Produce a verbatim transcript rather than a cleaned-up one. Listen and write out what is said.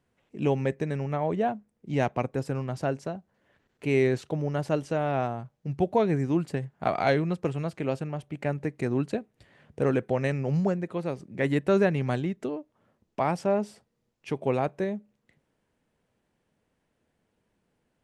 lo meten en una olla y aparte hacen una salsa que es como una salsa un poco agridulce. A- Hay unas personas que lo hacen más picante que dulce, pero le ponen un buen de cosas. Galletas de animalito, pasas, chocolate.